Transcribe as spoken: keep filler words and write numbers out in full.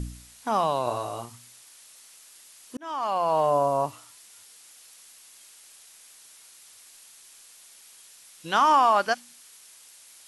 Oh. No. No, that